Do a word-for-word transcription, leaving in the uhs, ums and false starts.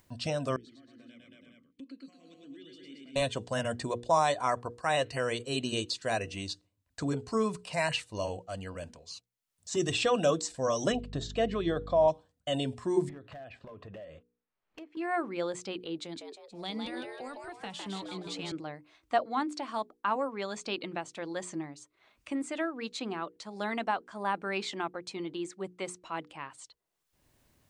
Chandler Financial Planner to apply our proprietary eighty-eight strategies to improve cash flow on your rentals. See the show notes for a link to schedule your call and improve your cash flow today. If you're a real estate agent, lender, or professional in Chandler that wants to help our real estate investor listeners, consider reaching out to learn about collaboration opportunities with this podcast.